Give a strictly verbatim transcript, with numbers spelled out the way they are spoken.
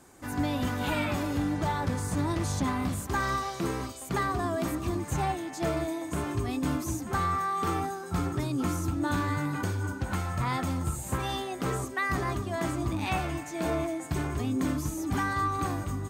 Let's make hay while the sun shines. Smile, smile, oh it's contagious. When you smile, when you smile. Haven't seen a smile like yours in ages. When you smile,